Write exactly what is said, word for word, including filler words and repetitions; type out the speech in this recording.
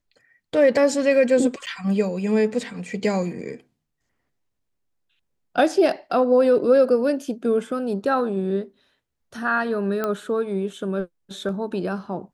对，但是这个就是不常有，因为不常去钓鱼。而且呃，我有我有个问题，比如说你钓鱼，它有没有说鱼什么时候比较好